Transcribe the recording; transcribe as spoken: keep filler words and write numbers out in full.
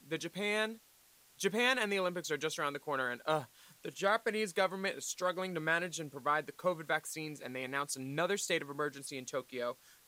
the Japan, Japan and the Olympics are just around the corner, and uh, the Japanese government is struggling to manage and provide the COVID vaccines, and they announced another state of emergency in Tokyo